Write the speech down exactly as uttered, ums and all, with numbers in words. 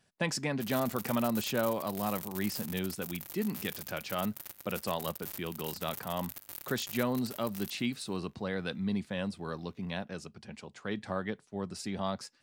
Thanks again to John for coming on the show. A lot of recent news that we didn't get to touch on, but it's all up at field goals dot com. Chris Jones of the Chiefs was a player that many fans were looking at as a potential trade target for the Seahawks.